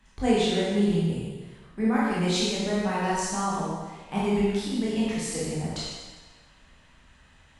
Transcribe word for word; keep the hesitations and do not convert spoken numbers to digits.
pleasure of meeting me, remarking that she had read my last novel and had been keenly interested in it.